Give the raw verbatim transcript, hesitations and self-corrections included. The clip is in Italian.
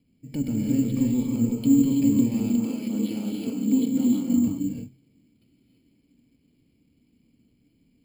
dal vescovo Arturo Edoardo Fagiato Bustamante.